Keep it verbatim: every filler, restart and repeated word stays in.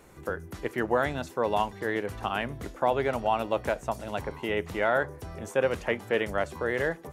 If you're wearing this for a long period of time, you're probably going to want to look at something like a P A P R instead of a tight-fitting respirator.